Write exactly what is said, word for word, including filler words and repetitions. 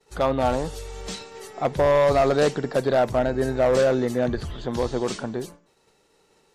ാണ്. അപ്പോൾ വളരെ കിടക്കാത്തൊരു ആപ്പാണ്. ഇതിന് ഡൗൺലോഡ് ചെയ്യാൻ ലിങ്ക് ഞാൻ ഡിസ്ക്രിപ്ഷൻ ബോക്സിൽ കൊടുക്കുന്നുണ്ട്.